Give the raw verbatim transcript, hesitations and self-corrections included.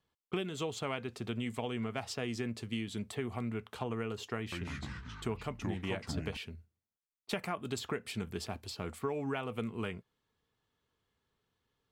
Glynn has also edited a new volume of essays, interviews and two hundred colour illustrations to accompany the exhibition. Check out the description of this episode for all relevant links.